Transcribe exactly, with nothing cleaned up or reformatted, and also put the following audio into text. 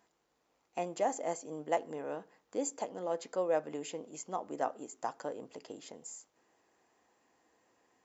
And just as in Black Mirror, this technological revolution is not without its darker implications.